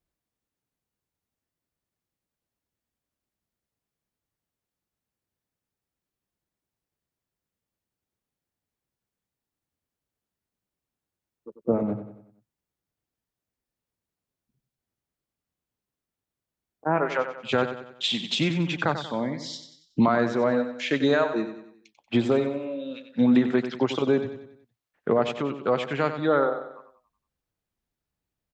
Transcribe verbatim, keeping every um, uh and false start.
Bacana. Cara, eu já, já ti- tive indicações, mas eu ainda não cheguei a ler. Diz aí um, um livro aí que tu gostou dele. Eu acho que eu, eu acho que eu já vi a.